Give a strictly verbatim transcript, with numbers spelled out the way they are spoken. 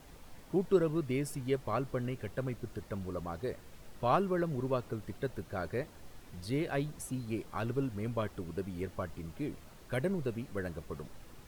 கூட்டுறவு தேசிய பால்பண்ணை கட்டமைப்புத் திட்டம் மூலமாக பால்வளம் உருவாக்கல் திட்டத்துக்காக ஜெஐசிஏ அலுவல் மேம்பாட்டு உதவி ஏற்பாட்டின் கீழ் கடனுதவி வழங்கப்படும்.